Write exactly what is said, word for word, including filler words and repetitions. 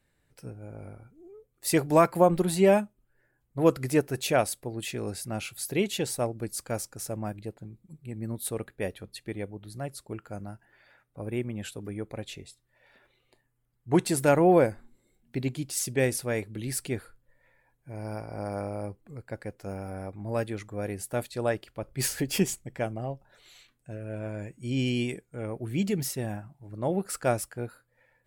Всех благ вам, друзья. Вот где-то час получилась наша встреча. Стало быть, сказка сама где-то минут сорок пять. Вот теперь я буду знать, сколько она по времени, чтобы ее прочесть. Будьте здоровы, берегите себя и своих близких. Как это молодежь говорит, ставьте лайки, подписывайтесь на канал. И увидимся в новых сказках